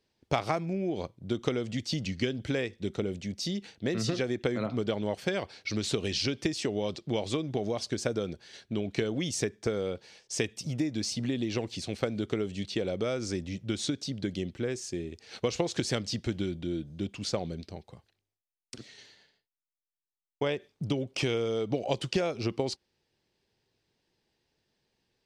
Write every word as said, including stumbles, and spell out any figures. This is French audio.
par amour de Call of Duty, du gunplay de Call of Duty, même mm-hmm. si j'avais pas voilà. eu Modern Warfare, je me serais jeté sur War- Warzone pour voir ce que ça donne. Donc euh, oui, cette, euh, cette idée de cibler les gens qui sont fans de Call of Duty à la base et du, de ce type de gameplay, c'est... Bon, je pense que c'est un petit peu de, de, de tout ça en même temps, quoi. Ouais, donc, euh, bon, en tout cas, je pense